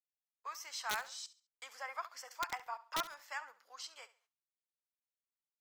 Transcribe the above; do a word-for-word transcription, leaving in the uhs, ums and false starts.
au séchage. Et vous allez voir que cette fois, elle va pas me faire le brushing avec